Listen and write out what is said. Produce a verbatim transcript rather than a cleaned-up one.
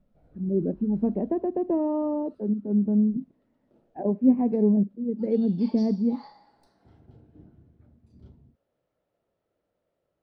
لما يبقى في مفاجأة تا تا تا تا تن تن تن، أو في حاجة رومانسية تلاقي مزيكا هادية.